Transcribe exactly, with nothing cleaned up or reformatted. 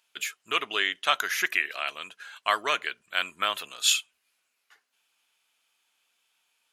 notably Takashiki Island, are rugged and mountainous.